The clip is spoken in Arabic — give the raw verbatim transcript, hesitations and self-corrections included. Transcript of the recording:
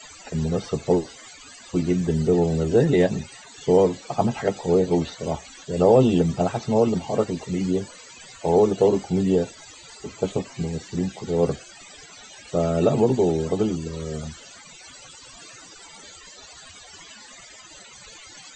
كان ممثل قوي جدا جدا وما زال يعني، بس هو عمل حاجات قوية قوي الصراحة. يعني هو اللي أنا حاسس إن هو اللي محرك الكوميديا، أو هو اللي طور الكوميديا واكتشف ممثلين كتار. فلا برضه راجل